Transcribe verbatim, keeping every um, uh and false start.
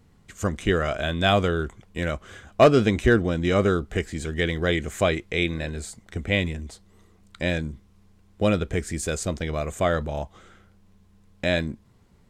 from Kira, and now they're, you know, other than Kieradwin, the other pixies are getting ready to fight Aiden and his companions, and one of the pixies says something about a fireball, and